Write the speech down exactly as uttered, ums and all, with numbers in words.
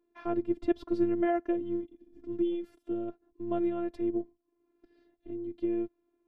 how to give tips, because in America you leave the money on a table and you give